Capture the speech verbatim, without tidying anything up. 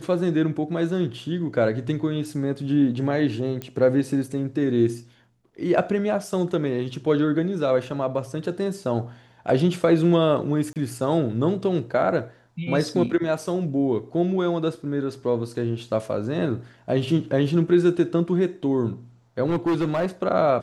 fazendeiro um pouco mais antigo, cara, que tem conhecimento de, de mais gente, pra ver se eles têm interesse. E a premiação também, a gente pode organizar, vai chamar bastante atenção. A gente faz uma, uma inscrição não tão cara, Sim, mas com uma sim. premiação boa. Como é uma das primeiras provas que a gente está fazendo, a gente, a gente não precisa ter tanto retorno. É uma coisa mais para